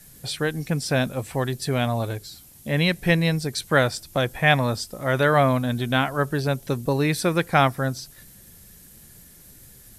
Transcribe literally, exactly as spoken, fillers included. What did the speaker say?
Written consent of forty-two Analytics. Any opinions expressed by panelists are their own and do not represent the beliefs of the conference